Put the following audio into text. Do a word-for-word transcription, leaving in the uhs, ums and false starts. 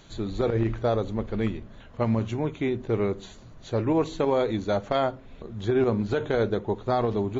زره هکتاره ځمکه نه وي، په مجموع کې تر څلور سوه اضافه جریبه مځکه د کوکنارو د وجود